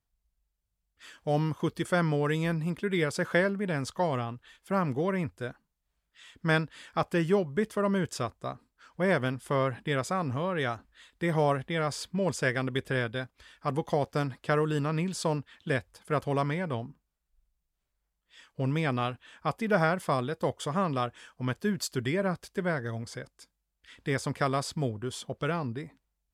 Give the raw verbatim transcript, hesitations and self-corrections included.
Om sjuttiofemåringen inkluderar sig själv i den skaran framgår inte. Men att det är jobbigt för de utsatta och även för deras anhöriga, det har deras målsägande beträde, advokaten Carolina Nilsson, lätt för att hålla med om. Hon menar att i det här fallet också handlar om ett utstuderat tillvägagångssätt, det som kallas modus operandi.